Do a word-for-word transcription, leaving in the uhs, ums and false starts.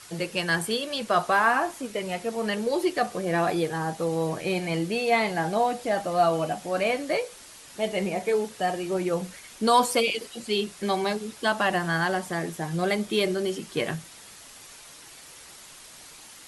De que nací, mi papá, si tenía que poner música, pues era vallenato en el día, en la noche, a toda hora. Por ende, me tenía que gustar, digo yo. No sé, eso sí, no me gusta para nada la salsa. No la entiendo ni siquiera.